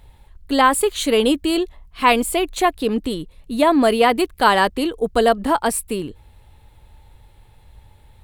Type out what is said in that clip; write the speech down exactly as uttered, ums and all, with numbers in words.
Classic श्रेणीतील हँडसेटच्या किंमती या मर्यादित काळातील उपलब्ध असतील.